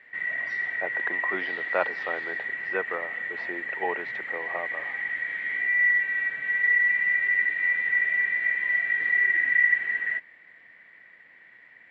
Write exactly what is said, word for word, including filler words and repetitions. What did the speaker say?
At the conclusion of that assignment, Zebra received orders to Pearl Harbor.